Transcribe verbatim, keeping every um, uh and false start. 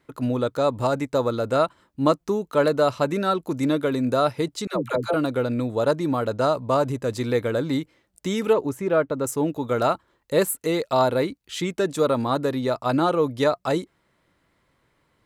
ಮೂಲಕ ಬಾಧಿತವಲ್ಲದ ಮತ್ತು ಕಳೆದ ಹದಿನಾಲ್ಕು ದಿನಗಳಿಂದ ಹೆಚ್ಚಿನ ಪ್ರಕರಣಗಳನ್ನು ವರದಿ ಮಾಡದ ಬಾಧಿತ ಜಿಲ್ಲೆಗಳಲ್ಲಿ ತೀವ್ರ ಉಸಿರಾಟದ ಸೋಂಕುಗಳ ಎಸ್ಎಆರ್ಐ ಶೀತಜ್ವರ ಮಾದರಿಯ ಅನಾರೋಗ್ಯ ಐ